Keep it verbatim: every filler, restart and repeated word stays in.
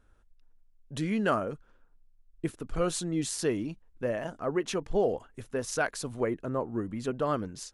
Do you know if the person you see there are rich or poor, if their sacks of wheat are not rubies or diamonds?